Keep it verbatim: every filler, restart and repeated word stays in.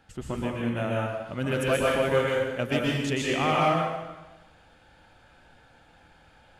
Von dem, äh, am Ende der zweiten Folge erwähnt J D R